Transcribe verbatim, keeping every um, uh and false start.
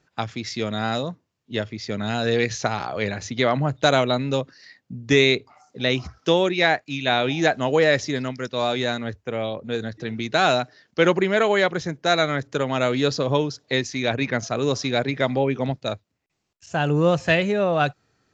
aficionado y aficionada debe saber. Así que vamos a estar hablando de la historia y la vida. No voy a decir el nombre todavía de, nuestro, de nuestra invitada, pero primero voy a presentar a nuestro maravilloso host, el Cigarrican. Saludos, Cigarrican. Bobby, ¿cómo estás? Saludos, Sergio.